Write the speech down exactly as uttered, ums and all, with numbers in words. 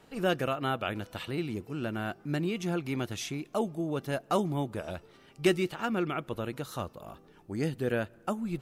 إذا قرأنا بعين التحليل يقول لنا من يجهل قيمة الشيء أو قوته أو موقعه قد يتعامل معه بطريقة خاطئة ويهدره أو